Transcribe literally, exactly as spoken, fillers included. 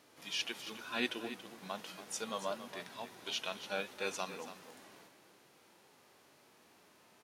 Die Stiftung Heidrun und Manfred Zimmermann den Hauptbestandteil der Sammlung.